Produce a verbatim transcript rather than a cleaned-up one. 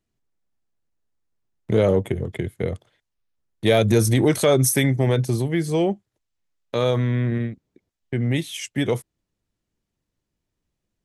Ja, okay, okay, fair. Ja, die- also die Ultra-Instinkt-Momente sowieso. Ähm, für mich spielt auf